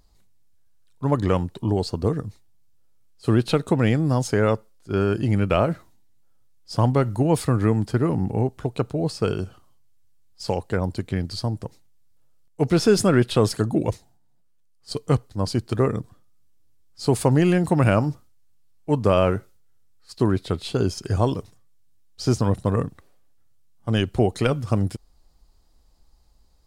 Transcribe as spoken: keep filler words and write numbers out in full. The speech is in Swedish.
Och de har glömt att låsa dörren. Så Richard kommer in, han ser att eh, ingen är där. Så han börjar gå från rum till rum och plocka på sig saker han tycker är intressanta. Och precis när Richard ska gå så öppnas ytterdörren. Så familjen kommer hem och där står Richard Chase i hallen. Precis när de öppnar dörren. Han är ju påklädd. Han är inte...